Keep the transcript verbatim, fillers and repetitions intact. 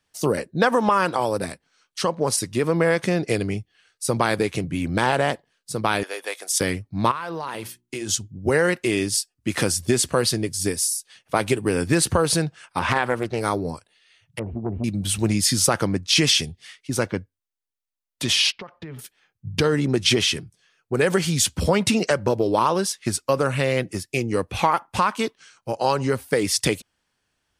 threat. Never mind all of that. Trump wants to give America an enemy, somebody they can be mad at, somebody that they can say, my life is where it is because this person exists. If I get rid of this person, I'll have everything I want. And when, he, when he's, he's like a magician, he's like a destructive, dirty magician. Whenever he's pointing at Bubba Wallace, his other hand is in your po- pocket or on your face, taking